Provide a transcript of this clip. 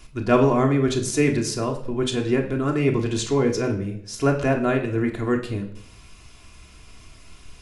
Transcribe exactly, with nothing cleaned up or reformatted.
The double army which had saved itself, but which had yet been unable to destroy its enemy, slept that night in the recovered camp.